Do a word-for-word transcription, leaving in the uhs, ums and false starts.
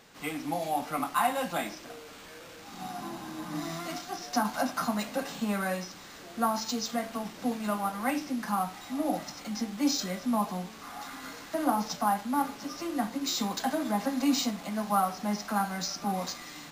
Here's more from Isla Glaister. It's the stuff of comic book heroes. Last year's Red Bull Formula One racing car morphs into this year's model. The last five months have seen nothing short of a revolution in the world's most glamorous sport.